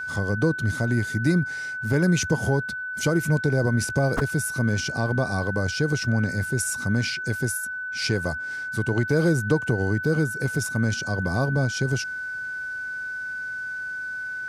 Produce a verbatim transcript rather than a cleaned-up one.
חרדות, תמיכה ליחידים ולמשפחות. אפשר לפנות אליה במספר אפס חמש ארבע ארבע שבע שמונה אפס חמש אפס שבע. זאת אורית ארז, דוקטור אורית ארז, אפס חמש ארבע ארבע שבע שמונה